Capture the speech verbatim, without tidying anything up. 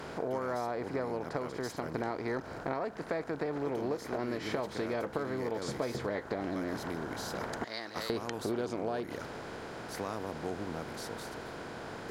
or uh, if you got a little toaster or something out here. And I like the fact that they have a little lip on this shelf, so you got a perfect little spice rack down in there. And hey, who doesn't like